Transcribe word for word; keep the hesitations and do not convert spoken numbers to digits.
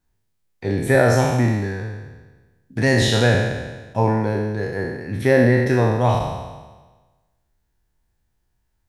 الفئة يا صاحبي ال- بداية الشباب أو ال- ال- الفئة اللي هي بتبقى مراهقة.